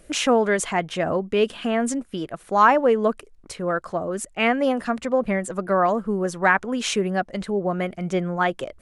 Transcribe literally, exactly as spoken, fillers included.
shoulders had Joe, big hands and feet, a flyaway look to her clothes, and the uncomfortable appearance of a girl who was rapidly shooting up into a woman and didn't like it.